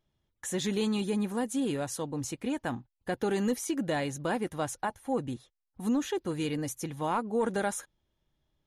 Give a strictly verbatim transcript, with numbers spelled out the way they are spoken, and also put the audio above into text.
К сожалению, я не владею особым секретом, который навсегда избавит вас от фобий, внушит уверенность льва, гордо расх...